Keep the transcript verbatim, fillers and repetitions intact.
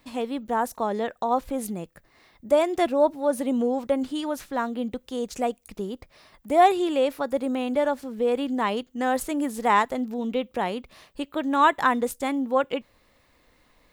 heavy brass collar off his neck. Then the rope was removed and he was flung into cage-like crate. There he lay for the remainder of a weary night, nursing his wrath and wounded pride. He could not understand what it